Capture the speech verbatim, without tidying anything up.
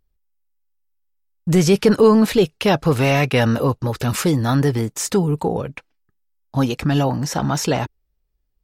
Det gick en ung flicka på vägen upp mot en skinande vit storgård. Hon gick med långsamma släp.